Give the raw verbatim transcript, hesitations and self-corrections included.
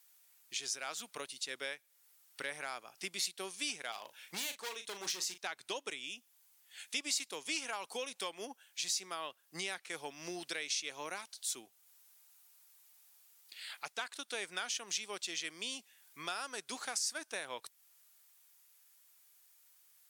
že zrazu proti tebe prehráva. Ty by si to vyhral. Nie kvôli tomu, že si tak dobrý, ty by si to vyhral kvôli tomu, že si mal nejakého múdrejšieho radcu. A takto to je v našom živote, že my máme Ducha Svätého,